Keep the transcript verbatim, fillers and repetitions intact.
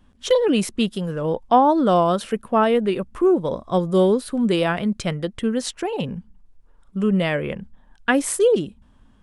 Generally speaking, though, all laws require the approval of those whom they are intended to restrain. Lunarian: I see.